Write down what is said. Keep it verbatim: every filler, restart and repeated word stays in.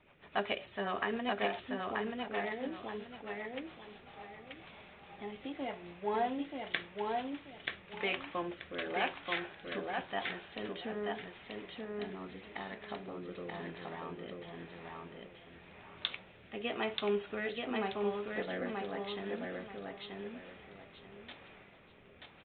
Okay, so I'm gonna okay, so I'm gonna grab some squares, and I think I have one, I think I have one big foam square left. Foam square so left. Put that in the center. So put that in the center, and I'll just add a couple little ones around it. Ones around it. I get my foam squares. Get my foam squares by recollection. By recollection.